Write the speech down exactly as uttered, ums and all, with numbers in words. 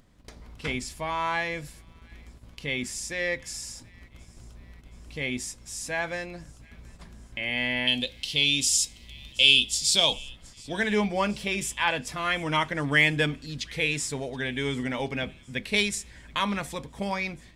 case five, case six, case seven, and case eight. So we're going to do them one case at a time. We're not going to random each case. So what we're going to do is we're going to open up the case. I'm going to flip a coin.